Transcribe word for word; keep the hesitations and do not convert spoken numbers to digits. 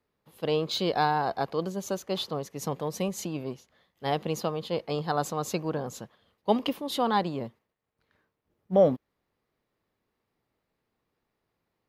frente a, a todas essas questões que são tão sensíveis, né, principalmente em relação à segurança. Como que funcionaria? Bom,